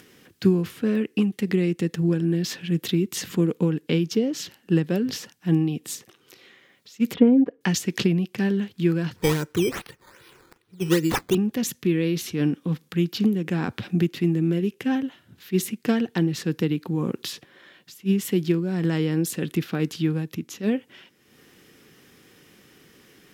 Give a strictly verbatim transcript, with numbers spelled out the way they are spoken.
to offer integrated wellness retreats for all ages, levels, and needs. She trained as a clinical yoga therapist with the distinct aspiration of bridging the gap between the medical, physical, and esoteric worlds. She is a Yoga Alliance certified yoga teacher.